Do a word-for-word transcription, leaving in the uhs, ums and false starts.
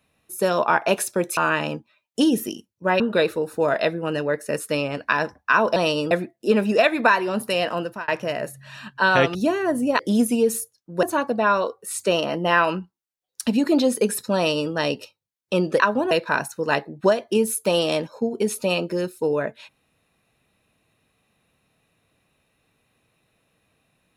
sell our expertise easy, right? I'm grateful for everyone that works at Stan. I, I'll every, interview everybody on Stan on the podcast. Um, yes, yeah, easiest way to talk about Stan. Now, if you can just explain, like, in the, I want to say possible, like, what is Stan? Who is Stan good for?